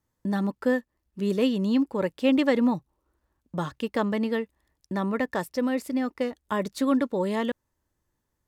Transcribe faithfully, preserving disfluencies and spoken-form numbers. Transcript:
നമുക്ക് വില ഇനിയും കുറയ്ക്കേണ്ടി വരുമോ? ബാക്കി കമ്പനികൾ നമ്മുടെ കസ്റ്റമേഴ്സിനെ ഒക്കെ അടിച്ചുകൊണ്ട് പോയാലോ?